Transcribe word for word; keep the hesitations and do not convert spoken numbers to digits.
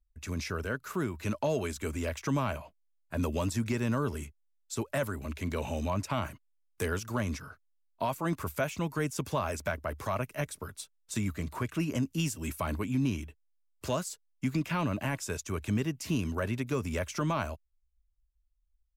to ensure their crew can always go the extra mile, and the ones who get in early so everyone can go home on time. There's Grainger, offering professional-grade supplies backed by product experts so you can quickly and easily find what you need. Plus, you can count on access to a committed team ready to go the extra mile.